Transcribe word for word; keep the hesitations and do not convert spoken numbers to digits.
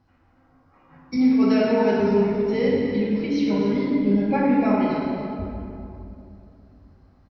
Ivre d'amour et de volupté, il prie sur lui de ne pas lui parler.